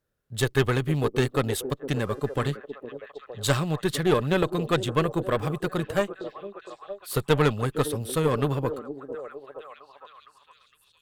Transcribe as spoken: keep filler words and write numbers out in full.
ଯେତେବେଳେ ବି ମୋତେ ଏକ ନିଷ୍ପତ୍ତି ନେବାକୁ ପଡ଼େ, ଯାହା ମୋତେ ଛାଡ଼ି ଅନ୍ୟ ଲୋକଙ୍କ ଜୀବନକୁ ପ୍ରଭାବିତ କରିଥାଏ, ସେତେବେଳେ ମୁଁ ଏକ ସଂଶୟ ଅନୁଭବ କରେ।